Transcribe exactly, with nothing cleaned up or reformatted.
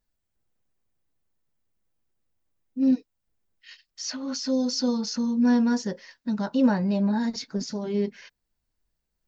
うん。そうそうそう、そう思います。なんか今ね、まさしくそういう